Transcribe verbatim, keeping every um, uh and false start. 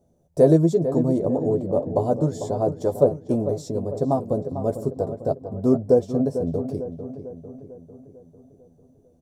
Television ꯀꯨꯝꯍꯩ ꯑꯃ ꯑꯣꯏꯔꯤꯕ ꯕꯍꯥꯗꯨꯔ ꯁꯥꯍ ꯖꯐꯔ ꯏꯪ ꯂꯤꯁꯤꯡ ꯑꯃ ꯆꯃꯥꯄꯟ ꯃꯔꯐꯨ ꯇꯔꯨꯛꯇ ꯗꯨꯔꯗꯔꯁꯟꯗ ꯁꯟꯗꯣꯛꯈꯤ꯫